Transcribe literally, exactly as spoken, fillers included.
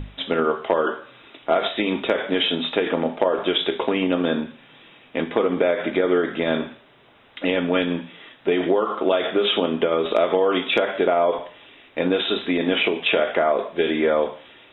transmitter apart. I've seen technicians take them apart just to clean them and, and put them back together again. And when they work like this one does, I've already checked it out, and this is the initial checkout video.